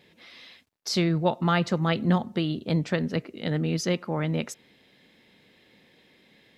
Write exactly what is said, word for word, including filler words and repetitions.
to what might or might not be intrinsic in the music or in the ex-